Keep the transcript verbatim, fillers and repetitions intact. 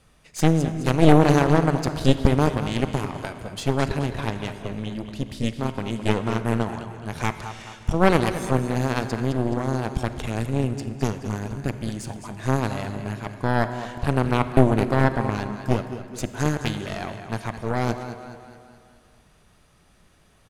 ซึ่งยังไม่รู้นะฮะว่ามันจะพีคไปมากกว่านี้หรือเปล่าแต่ผมเชื่อว่าถ้าในไทยเนี่ยคงมียุคที่พีคมากกว่านี้เยอะมากแน่นอนนะครับเพราะว่าหลายๆคนนะฮะอาจจะไม่รู้ว่าพอดแคสต์นี่จริงๆเกิดมาตั้งแต่ปีสองพันห้าแล้วนะครับก็ถ้านับดูเนี่ยก็ประมาณเกือบสิบห้าปีแล้วนะครับเพราะว่า